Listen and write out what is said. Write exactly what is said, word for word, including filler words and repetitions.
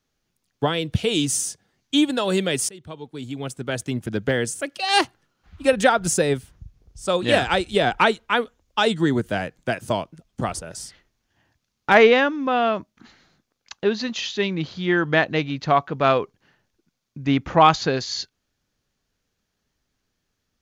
Ryan Pace, even though he might say publicly he wants the best thing for the Bears, it's like, eh, you got a job to save. So yeah, yeah I yeah I I I agree with that that thought process. I am. Uh, it was interesting to hear Matt Nagy talk about the process